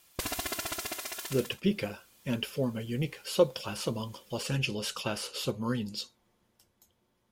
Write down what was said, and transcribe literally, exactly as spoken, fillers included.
The Topeka and form a unique subclass among Los Angeles-class submarines.